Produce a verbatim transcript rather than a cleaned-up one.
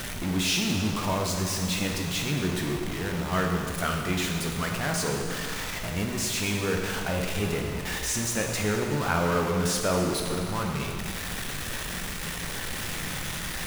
It was she who caused this enchanted chamber to appear in the heart of the foundations of my castle. And in this chamber I had hidden since that terrible hour when the spell was put upon me.